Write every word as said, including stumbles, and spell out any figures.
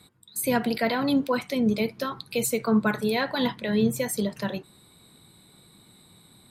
Se aplicará un impuesto indirecto que se compartirá con las provincias y los territorios.